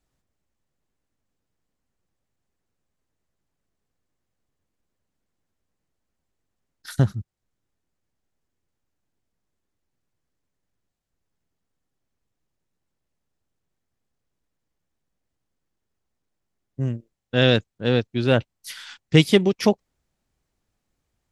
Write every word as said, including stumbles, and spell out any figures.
Hı. Evet, evet güzel. Peki bu çok